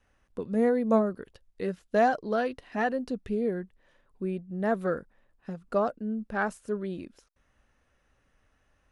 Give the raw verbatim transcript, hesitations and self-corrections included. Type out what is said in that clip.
But Mary Margaret, if that light hadn't appeared, we'd never have gotten past the reeves."